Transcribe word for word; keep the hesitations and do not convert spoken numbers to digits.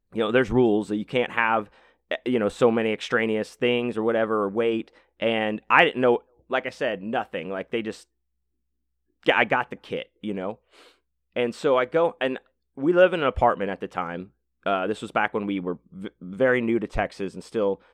you know, there's rules that you can't have, you know, so many extraneous things or whatever, or weight. And I didn't know, like I said, nothing. Like they just, I got the kit, you know. And so I go, and we live in an apartment at the time. Uh, this was back when we were v- very new to Texas and still